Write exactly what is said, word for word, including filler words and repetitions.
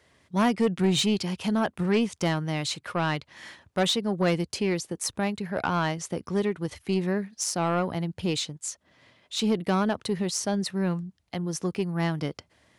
"Why, good Brigitte, I cannot breathe down there," she cried, brushing away the tears that sprang to her eyes that glittered with fever, sorrow, and impatience. She had gone up to her son's room and was looking round it.